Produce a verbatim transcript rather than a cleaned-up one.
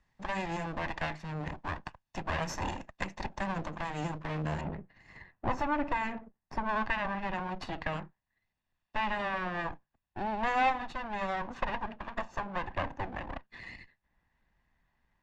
prohibido embarcar fin de puerto, tipo así, estrictamente prohibido por el A D N. No sé por qué, supongo que era porque era muy chica, pero me daba mucho miedo, por ejemplo, embarcar fin de puerto.